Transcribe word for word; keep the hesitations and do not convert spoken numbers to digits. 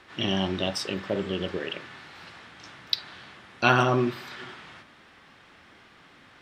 and that's incredibly liberating. Um,